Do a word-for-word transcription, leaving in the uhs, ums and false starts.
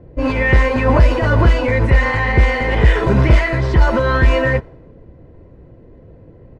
You wake up when you're dead, with their shovel in the